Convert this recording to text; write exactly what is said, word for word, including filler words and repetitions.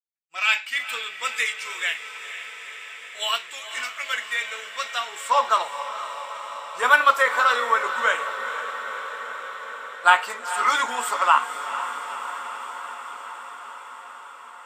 maraakiibtooda badda ay joogaan oo hadduu inuu cumar geello uu badda uu soo galo yaman matay kalayo waa la gubaya laakiin sacuudigu u socdaa